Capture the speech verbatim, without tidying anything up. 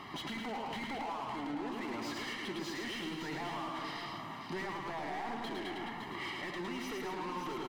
People, people are oblivious to this issue if they have a, they have a bad attitude. At least they don't know the